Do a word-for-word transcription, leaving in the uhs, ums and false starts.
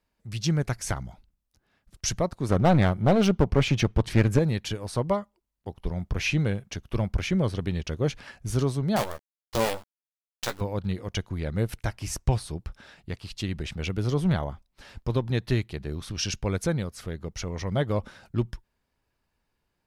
widzimy tak samo. W przypadku zadania należy poprosić o potwierdzenie, czy osoba, o którą prosimy, czy którą prosimy o zrobienie czegoś, zrozumiała to, czego od niej oczekujemy, w taki sposób, jaki chcielibyśmy, żeby zrozumiała. Podobnie ty, kiedy usłyszysz polecenie od swojego przełożonego lub